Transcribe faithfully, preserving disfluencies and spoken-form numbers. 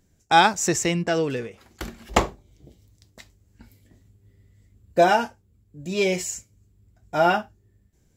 A sesenta W. K diez A